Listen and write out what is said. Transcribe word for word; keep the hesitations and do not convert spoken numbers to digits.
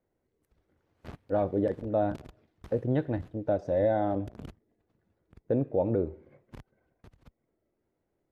Rồi bây giờ chúng ta cái thứ nhất này, chúng ta sẽ tính quãng đường.